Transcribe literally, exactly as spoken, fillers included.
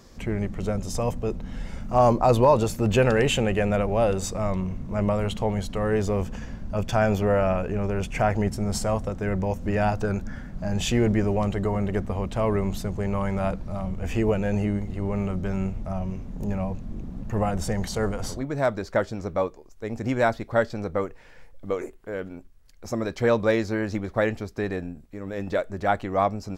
opportunity presents itself, but um, as well, just the generation again that it was. Um, my mother's told me stories of, of times where uh, you know, there's track meets in the south that they would both be at, and and she would be the one to go in to get the hotel room, simply knowing that um, if he went in, he, he wouldn't have been, um, you know, provide the same service. We would have discussions about things, and he would ask me questions about about um, some of the trailblazers. He was quite interested in, you know, in ja the Jackie Robinson